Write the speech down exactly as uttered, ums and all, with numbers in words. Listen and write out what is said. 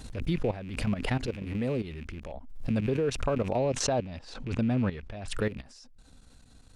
The people had become a captive and humiliated people, and the bitterest part of all its sadness was the memory of past greatness.